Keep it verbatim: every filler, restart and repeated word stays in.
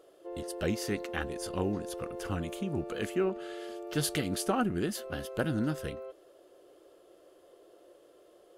It's basic and it's old, it's got a tiny keyboard, but if you're just getting started with this, well, it's better than nothing.